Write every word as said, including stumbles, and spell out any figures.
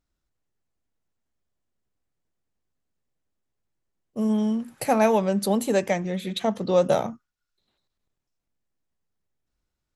嗯，看来我们总体的感觉是差不多的。